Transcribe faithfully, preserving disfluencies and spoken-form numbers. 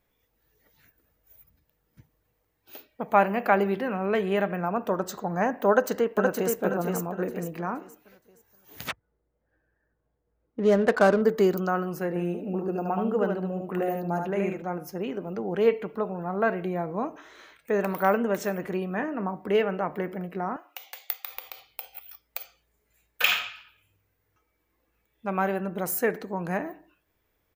இப்போ பாருங்கள், கழுவிட்டு நல்லா ஈரம் இல்லாமல் தொடச்சிக்கோங்க. தொடச்சிட்டு இப்போ ஃபேஸ் பேக் வந்து நம்ம அப்ளை பண்ணிக்கலாம். இது எந்த கருந்துட்டு இருந்தாலும் சரி, உங்களுக்கு இந்த மங்கு வந்து மூக்கில் இந்த மாதிரிலாம் இருந்தாலும் சரி, இது வந்து ஒரே ட்ரிப்பில் உங்களுக்கு நல்லா ரெடி ஆகும். இப்போ இதை நம்ம கலந்து வச்ச அந்த க்ரீமை நம்ம அப்படியே வந்து அப்ளை பண்ணிக்கலாம். இந்த மாதிரி வந்து ப்ரஷ் எடுத்துக்கோங்க.